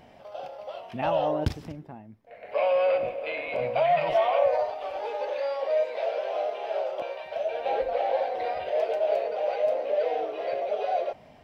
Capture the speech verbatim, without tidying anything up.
Now all at the same time.